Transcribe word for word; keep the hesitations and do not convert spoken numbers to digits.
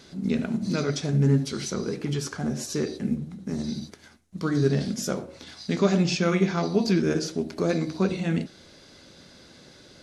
you know, another ten minutes or so. They can just kind of sit and, and breathe it in. So let me go ahead and show you how we'll do this. We'll go ahead and put him